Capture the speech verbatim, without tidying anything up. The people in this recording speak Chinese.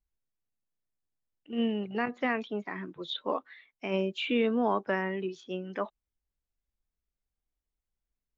嗯，那这样听起来很不错。诶，去墨尔本旅行的